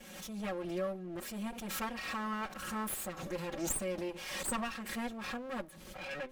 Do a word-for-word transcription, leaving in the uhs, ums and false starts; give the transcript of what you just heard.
هي واليوم في هيك فرحة خاصة بهالرسالة. صباح الخير محمد.